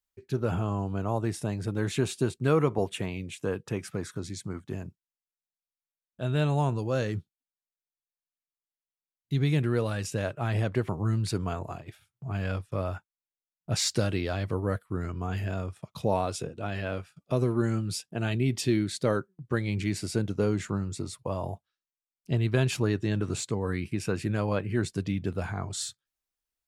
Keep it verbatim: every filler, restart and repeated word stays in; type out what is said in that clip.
to the home and all these things. And there's just this notable change that takes place because he's moved in. And then along the way, you begin to realize that I have different rooms in my life. I have uh, a study. I have a rec room. I have a closet. I have other rooms, and I need to start bringing Jesus into those rooms as well. And eventually at the end of the story, he says, you know what? Here's the deed to the house.